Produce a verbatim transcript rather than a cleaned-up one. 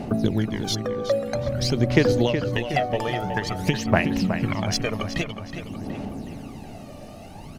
that we do. So the kids love it. They can't believe that there's a fish bank, you know, instead of a pig.